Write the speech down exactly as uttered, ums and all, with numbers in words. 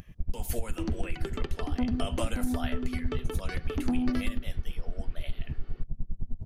Before the boy could reply, a butterfly appeared and fluttered between him and the old man.